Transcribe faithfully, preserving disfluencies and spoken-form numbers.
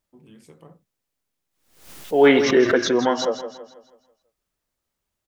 Je ne sais pas. Oui, c'est effectivement ça.